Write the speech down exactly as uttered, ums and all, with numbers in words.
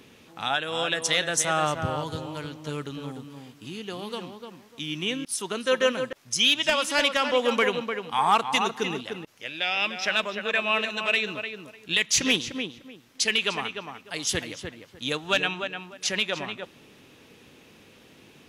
ആലോല ചേതസ ഭോഗങ്ങൾ തേടുന്നു. ഈ ലോകം ഇനിയും സുഖം തേടാണ്. ജീവിതം അവസാനിക്കാൻ പോകുമ്പോഴും ആർത്തി നിൽക്കുന്നില്ല. എല്ലാം ക്ഷണഭങ്കുരമാണ് എന്ന് പറയുന്നു. ലക്ഷ്മി ക്ഷണികമാണ്, ഐശ്വര്യം യൗവനം ക്ഷണികമാണ്,